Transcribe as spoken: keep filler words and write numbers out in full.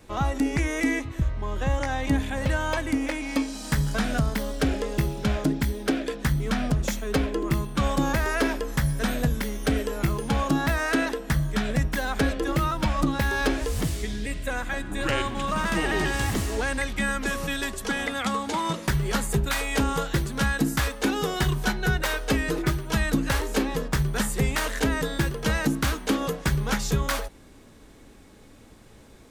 علي ما غيره يحلالي خلانا طير بلا جناح يمش حلو عطره الا اللي كل عمره كل تحت امره كل تحت امره وين القى مثلك بالعمر يا ستري يا اجمل ستور فنانه بالحب والغزل بس هي خلت بس تطور محشوق